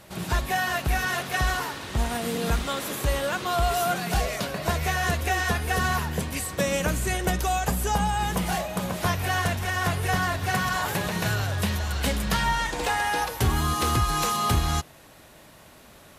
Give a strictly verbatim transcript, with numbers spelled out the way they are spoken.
Acá, acá, acá, bailamos es el amor. Acá, acá, acá, esperanza en el corazón. Acá, acá, acá, acá, en Acapulco.